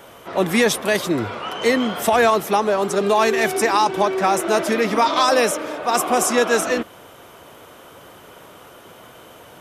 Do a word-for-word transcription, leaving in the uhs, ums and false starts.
Und wir sprechen in Feuer und Flamme, unserem neuen F C A-Podcast, natürlich über alles, was passiert ist in